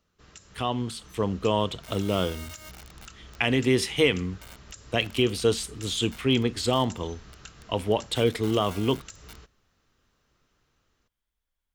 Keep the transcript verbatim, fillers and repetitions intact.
comes from God alone, and it is him that gives us the supreme example of what total love looks like.